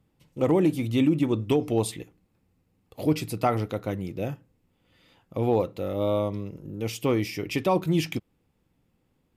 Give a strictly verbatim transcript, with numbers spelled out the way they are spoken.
ролики, где люди вот до-после. Хочется так же, как они, да? Вот. Что еще? Читал книжки